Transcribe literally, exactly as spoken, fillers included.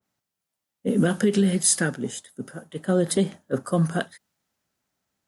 It rapidly established the practicality of compact